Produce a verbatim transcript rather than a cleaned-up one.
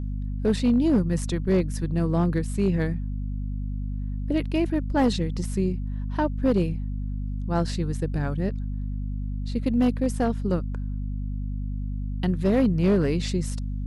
though she knew Mister Briggs would no longer see her. But it gave her pleasure to see how pretty, while she was about it, she could make herself look. And very nearly she stood